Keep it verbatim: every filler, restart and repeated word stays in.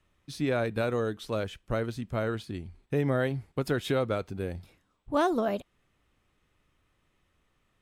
U C I dot org slash privacy piracy. Hey, Mari, what's our show about today? Well, Lloyd,